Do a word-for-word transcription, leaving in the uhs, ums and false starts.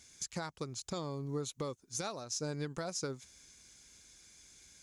Kaplan's tone was both zealous and impressive.